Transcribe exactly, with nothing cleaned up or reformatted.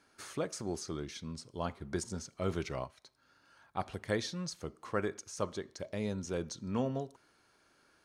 Flexible solutions like a business overdraft. Applications for credit subject to A N Z's normal